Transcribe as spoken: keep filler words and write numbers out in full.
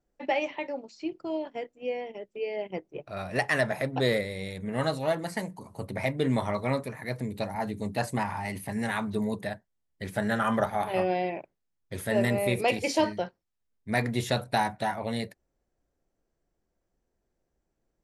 بحب اي حاجه موسيقى هاديه هاديه هاديه. آه لا انا بحب، من وانا صغير مثلا ك- كنت بحب المهرجانات والحاجات المترقعه دي. كنت اسمع الفنان عبده موتة، الفنان عمرو حاحه، تمام. الفنان تمام، فيفتي مجدي الس- شطه. مجدي شطة بتاع اغنيه